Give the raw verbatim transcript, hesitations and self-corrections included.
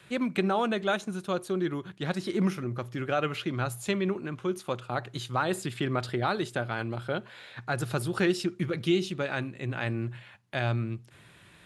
eben genau in der gleichen Situation, die du, die hatte ich eben schon im Kopf, die du gerade beschrieben hast. Zehn Minuten Impulsvortrag. Ich weiß, wie viel Material ich da reinmache. Also versuche ich, über, gehe ich über ein, in einen, ähm,